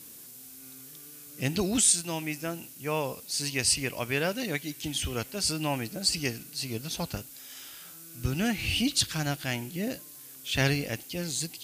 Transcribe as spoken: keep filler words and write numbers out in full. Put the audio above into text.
Endi u siz nomingizdan yo sizga sigir olib beradi yoki ikkinchi suratda siz nomingizdan sigir sigirni sotadi. Buni hech qanaqangi shariatga zid